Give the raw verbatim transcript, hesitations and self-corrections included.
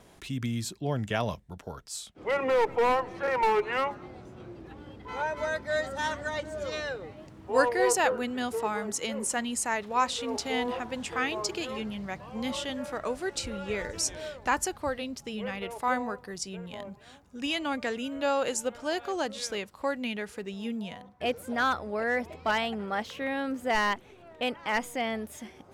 P B's Lauren Gallup reports. Windmill Farm, shame on you. Our workers have rights too. Workers at Windmill Farms in Sunnyside, Washington have been trying to get union recognition for over two years. That's according to the United Farm Workers Union. Leonor Galindo is the political legislative coordinator for the union. It's not worth buying mushrooms that, in essence,